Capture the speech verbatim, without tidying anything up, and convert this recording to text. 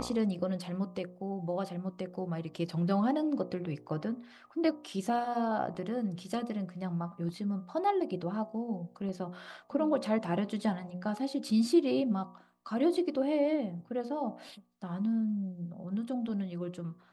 사실은 이거는 잘못됐고 뭐가 잘못됐고 막 이렇게 정정하는 것들도 있거든. 근데 기사들은 기자들은 그냥 막 요즘은 퍼날르기도 하고 그래서 그런 걸 잘 다뤄주지 않으니까 사실 진실이 막 가려지기도 해. 그래서 나는 어느 정도는 이걸 좀